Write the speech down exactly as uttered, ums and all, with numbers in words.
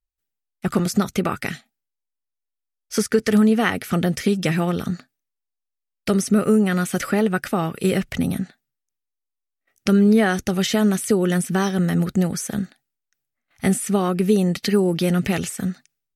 Jag kommer snart tillbaka. Så skuttade hon iväg från den trygga hålan. De små ungarna satt själva kvar i öppningen. De njöt av att känna solens värme mot nosen. En svag vind drog genom pälsen.